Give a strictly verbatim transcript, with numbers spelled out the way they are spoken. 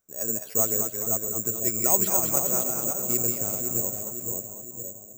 Alan Struggle, und deswegen glaube ich auch, dass es geben kann.